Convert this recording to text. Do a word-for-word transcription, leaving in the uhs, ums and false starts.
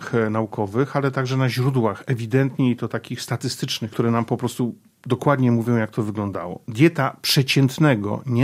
naukowych, ale także na źródłach, ewidentnie i to takich statystycznych, które nam po prostu dokładnie mówią, jak to wyglądało. Dieta przeciętnego, nie